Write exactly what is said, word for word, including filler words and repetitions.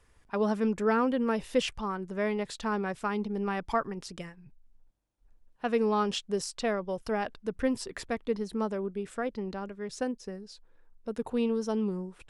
I will have him drowned in my fish pond the very next time I find him in my apartments again." Having launched this terrible threat, the prince expected his mother would be frightened out of her senses, but the queen was unmoved.